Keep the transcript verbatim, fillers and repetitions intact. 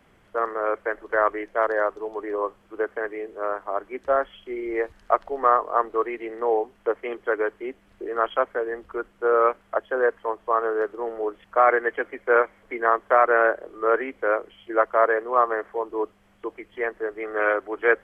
pentru reabilitarea drumurilor județene din uh, Harghita și acum am dorit din nou să fim pregătiți în așa fel încât uh, acele tronsoane de drumuri care necesită finanțare mărită și la care nu avem fonduri suficiente din uh, buget